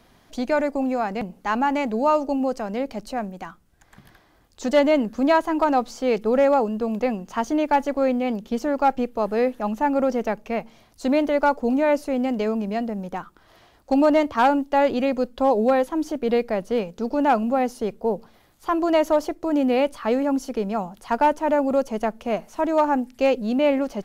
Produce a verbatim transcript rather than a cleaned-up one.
비결을 공유하는 나만의 노하우 공모전을 개최합니다. 주제는 분야 상관없이 노래와 운동 등 자신이 가지고 있는 기술과 비법을 영상으로 제작해 주민들과 공유할 수 있는 내용이면 됩니다. 공모는 다음 달 일 일부터 오월 삼십일일까지 누구나 응모할 수 있고 삼 분에서 십 분 이내의 자유 형식이며 자가 촬영으로 제작해 서류와 함께 이메일로 제출합니다.